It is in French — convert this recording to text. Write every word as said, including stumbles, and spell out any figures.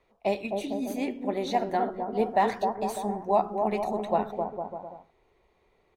Est utilisé pour les jardins, les parcs et son bois pour les trottoirs.